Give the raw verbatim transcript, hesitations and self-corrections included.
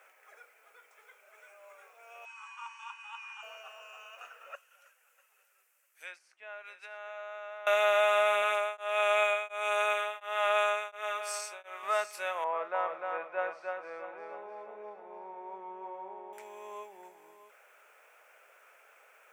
حس کرده ثروت عالم به دست او